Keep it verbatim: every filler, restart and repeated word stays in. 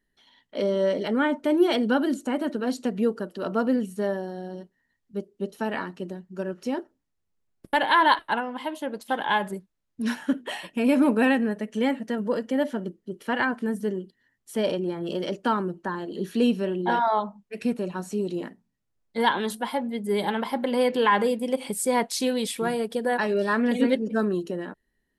آه، الانواع التانية البابلز بتاعتها بتبقاش تابيوكا، بتبقى بابلز بت بتفرقع كده، جربتيها؟ فرقعة؟ لا انا ما بحبش اللي بتفرقع دي. هي مجرد ما تاكليها تحطيها في بقك كده فبتفرقع وتنزل سائل، يعني ال- الطعم بتاع ال- الفليفر ال- اه فاكهة العصير يعني. لا مش بحب دي، انا بحب اللي هي العادية دي اللي تحسيها تشيوي شوية كده. ايوه، اللي عامله زي كأنك بت... الجامي كده.